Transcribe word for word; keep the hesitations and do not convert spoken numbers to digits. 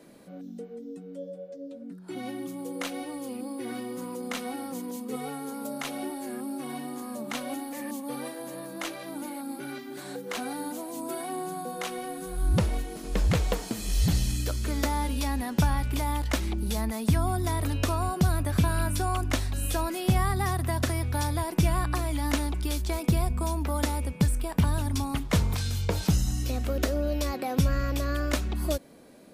To'kilar yana barglar, yana yo'llarni ko'madi xazon. Soniyalar daqiqalarga aylanib kechaga kun bo'ladi bizga armon. Te budu nada mana